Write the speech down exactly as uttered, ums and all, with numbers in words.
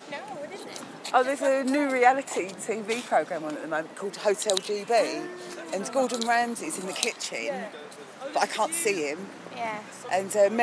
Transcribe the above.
No, what is it? Oh, there's a new reality T V programme on at the moment called Hotel G B, um, and Gordon Ramsay's in the kitchen, yeah. but I can't see him. Yeah. And uh,